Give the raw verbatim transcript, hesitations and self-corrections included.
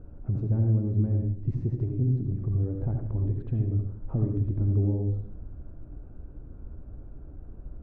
and Sir Daniel and his men, desisting instantly from their attack upon Dick's chamber, hurried to defend the walls.